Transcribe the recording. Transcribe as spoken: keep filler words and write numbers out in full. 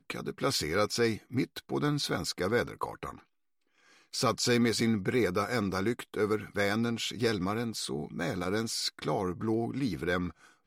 och hade placerat sig mitt på den svenska väderkartan. Satt sig med sin breda ändalykt över Vänerns, Hjälmarens och Mälarens klarblå livrem